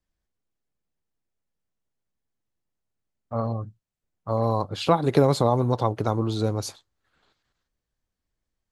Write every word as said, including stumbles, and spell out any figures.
اه. اه اشرح لي كده مثلا، عامل مطعم كده، عامله ازاي مثلا؟